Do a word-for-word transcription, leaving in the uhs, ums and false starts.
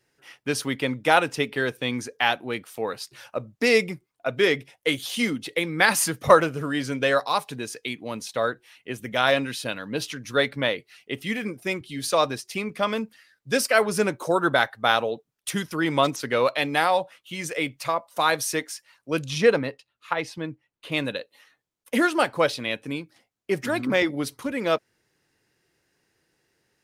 this weekend. Got to take care of things at Wake Forest. A big, a big, a huge, a massive part of the reason they are off to this eight one start is the guy under center, Mister Drake Maye. If you didn't think you saw this team coming, this guy was in a quarterback battle two, three months ago, and now he's a top five, six legitimate Heisman candidate. Here's my question, Anthony. If Drake mm-hmm. Maye was putting up